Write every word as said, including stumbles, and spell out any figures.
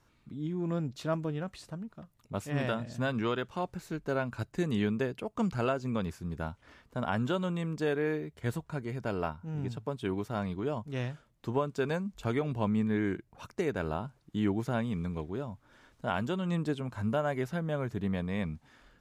이유는 지난번이랑 비슷합니까? 맞습니다. 예. 지난 유월에 파업했을 때랑 같은 이유인데 조금 달라진 건 있습니다. 일단 안전운임제를 계속하게 해달라. 음. 이게 첫 번째 요구사항이고요. 예. 두 번째는 적용 범위를 확대해달라. 이 요구사항이 있는 거고요. 안전운임제 좀 간단하게 설명을 드리면은